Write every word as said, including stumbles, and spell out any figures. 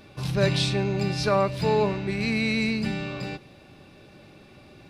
Affections are for me.